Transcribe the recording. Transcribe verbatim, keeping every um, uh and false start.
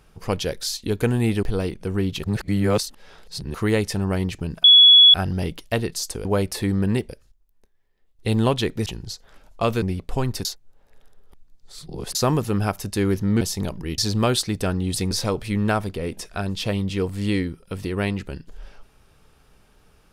projects, you're going to need to manipulate the region, create an arrangement, and make edits to a way to manipulate. In Logic, this other than the pointers, some of them have to do with messing up regions. This is mostly done using this to help you navigate and change your view of the arrangement.